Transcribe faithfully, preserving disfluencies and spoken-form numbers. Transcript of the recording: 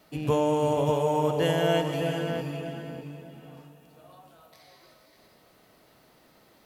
بودنی